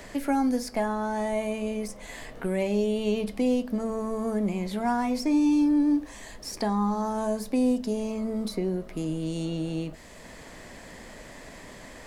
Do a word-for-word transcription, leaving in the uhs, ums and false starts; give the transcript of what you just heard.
From the skies, great big moon is rising, stars begin to peep.